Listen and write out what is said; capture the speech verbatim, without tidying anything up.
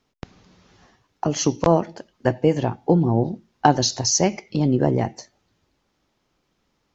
El suport, de pedra o maó, ha d'estar sec i anivellat.